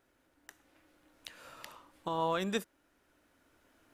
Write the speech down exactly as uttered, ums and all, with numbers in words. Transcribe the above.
Uh, in this